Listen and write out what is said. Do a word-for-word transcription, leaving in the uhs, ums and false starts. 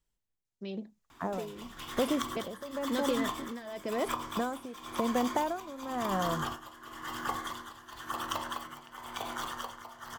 Mil. Ah, bueno. Sí. Entonces, Que se no inventaron, tiene nada que ver. no, sí, se inventaron una,